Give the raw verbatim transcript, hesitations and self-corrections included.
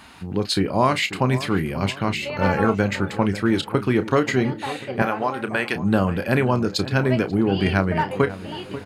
let's see, Osh twenty-three, Oshkosh uh, AirVenture twenty-three is quickly approaching, and I wanted to make it known to anyone that's attending that we will be having a quick